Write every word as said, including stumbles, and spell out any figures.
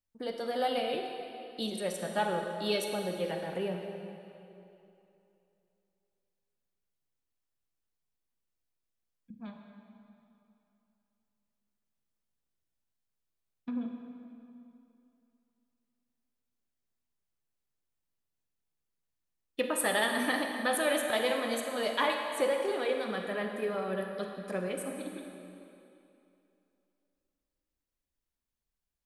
completo de la ley y rescatarlo. Y es cuando llegan a Río. Ujú, ujú. ¿Qué pasará? Vas a ver Spider-Man y es como de, ay, ¿será que le vayan a matar al tío ahora ot- otra vez?